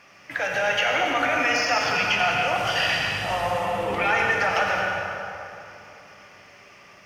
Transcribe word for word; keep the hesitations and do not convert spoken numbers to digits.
გადააჭამა, მაგრამ ეს სახლი ჩადო. რაიმე დაყადა